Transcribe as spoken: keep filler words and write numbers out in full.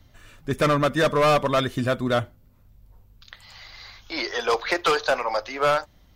de esta normativa aprobada por la legislatura? Y el objeto de esta normativa